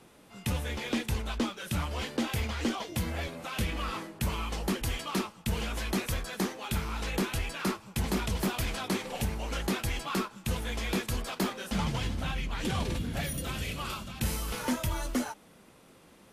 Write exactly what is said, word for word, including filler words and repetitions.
No sé qué les gusta cuando estamos en tarima. Yo, en tarima, vamos por encima. Voy a hacer que se te suba la adrenalina. Busca tus abrigativos o nuestra tipa. No sé qué les gusta cuando estamos en tarima. Yo, en tarima.